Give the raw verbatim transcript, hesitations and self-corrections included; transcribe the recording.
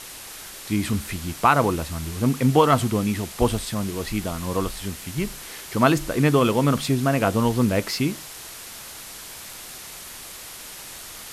στη Σουνφική, πάρα πολλά σημαντικό. Δεν, δεν μπορώ να σου τονίσω πόσο σημαντικός ήταν ο ρόλος στη Σουνφική. Και μάλιστα είναι το λεγόμενο ψήφισμα εκατόν ογδόντα έξι,